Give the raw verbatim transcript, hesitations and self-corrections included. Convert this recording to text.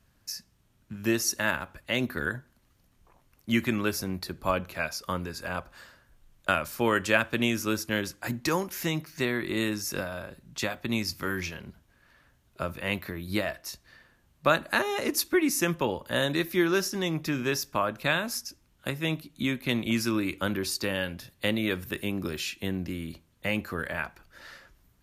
this app, Anchor, you can listen to podcasts on this app. Uh, for Japanese listeners, I don't think there is a Japanese version of Anchor yet, but uh, it's pretty simple. And if you're listening to this podcast, I think you can easily understand any of the English in the Anchor app.